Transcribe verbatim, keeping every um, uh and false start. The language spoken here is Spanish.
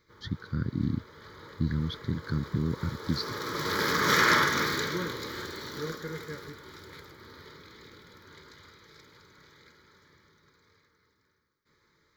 música y digamos que el campo artístico. Bueno, yo creo que así.